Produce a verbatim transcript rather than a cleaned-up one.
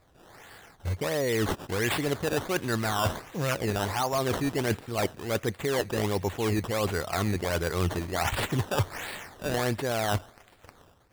Okay, where is she going to put her foot in her mouth? Right. You know, how long is she going to, like, let the carrot dangle before he tells her, I'm the guy that owns his yacht, you know? And, uh,